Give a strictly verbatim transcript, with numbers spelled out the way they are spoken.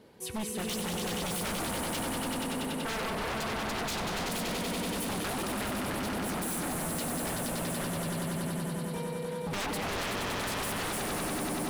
Research